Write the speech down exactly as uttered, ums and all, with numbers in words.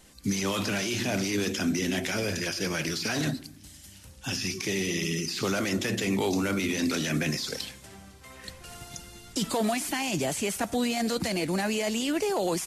Mi otra hija vive también acá desde hace varios años, así que solamente tengo una viviendo allá en Venezuela. ¿Y cómo está ella? ¿Sí está pudiendo tener una vida libre o